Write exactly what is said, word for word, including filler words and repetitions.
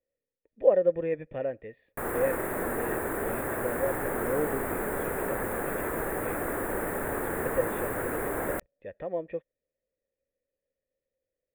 Bu arada buraya bir parantez. Eğer ya tamam çok